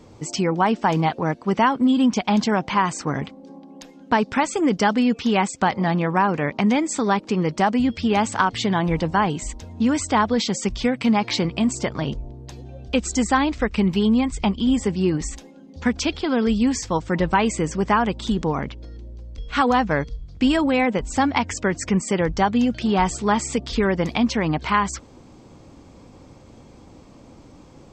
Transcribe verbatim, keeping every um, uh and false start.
to your Wi-Fi network without needing to enter a password. By pressing the W P S button on your router and then selecting the W P S option on your device, you establish a secure connection instantly. It's designed for convenience and ease of use, particularly useful for devices without a keyboard. However, be aware that some experts consider W P S less secure than entering a password.